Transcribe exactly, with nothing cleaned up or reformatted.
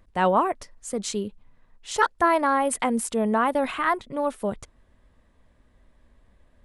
Thou art, said she. Shut thine eyes, and stir neither hand nor foot.